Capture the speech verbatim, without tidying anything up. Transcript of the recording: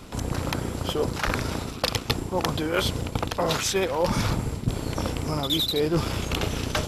So what we'll do is I'll set off when I refpedal.